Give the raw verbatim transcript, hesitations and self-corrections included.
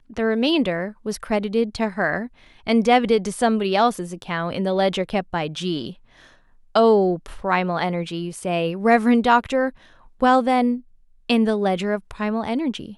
The remainder was credited to her and debited to somebody else's account in the ledger kept by G. Oh, primal energy, you say, Reverend Doctor? Well then, in the ledger of primal energy.